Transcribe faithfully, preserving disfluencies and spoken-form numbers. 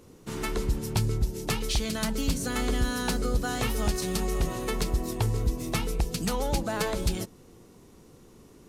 Shena designer go buy for two. Nobody